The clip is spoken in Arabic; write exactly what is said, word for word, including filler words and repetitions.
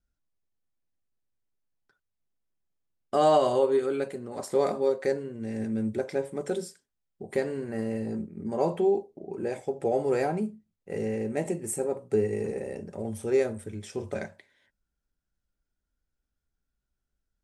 اه، هو بيقول لك انه اصل هو هو كان من بلاك لايف ماترز، وكان آه، مراته اللي هي حب عمره يعني آه، ماتت بسبب آه، عنصرية في الشرطة يعني.